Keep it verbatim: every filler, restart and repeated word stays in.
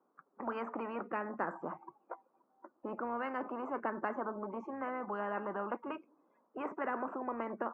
voy a escribir Camtasia. Y como ven, aquí dice Camtasia dos mil diecinueve, voy a darle doble clic y esperamos un momento